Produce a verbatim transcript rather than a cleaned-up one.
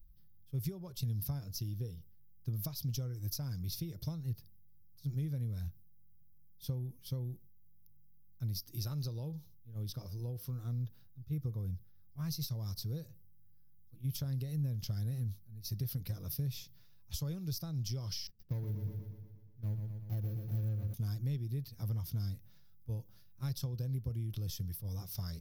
So if you're watching him fight on T V, the vast majority of the time his feet are planted, doesn't move anywhere. So so, and his his hands are low. You know, he's got a low front hand, and people are going, "Why is he so hard to hit?" But you try and get in there and try and hit him, and it's a different kettle of fish. So I understand Josh going, you know, I had, a, I had an off night. Maybe he did have an off night, but I told anybody who'd listen before that fight,